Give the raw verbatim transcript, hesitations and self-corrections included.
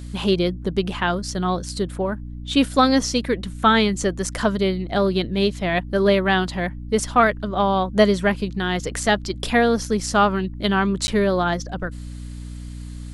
hated the big house and all it stood for. She flung a secret defiance at this coveted and elegant Mayfair that lay around her, this heart of all that is recognized, accepted, carelessly sovereign in our materialized upper